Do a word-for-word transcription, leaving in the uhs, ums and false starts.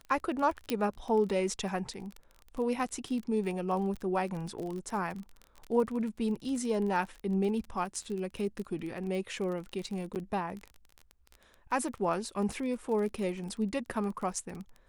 I could not give up whole days to hunting, for we had to keep moving along with the wagons all the time, or it would have been easy enough in many parts to locate the kudu and make sure of getting a good bag. As it was, on three or four occasions we did come across them,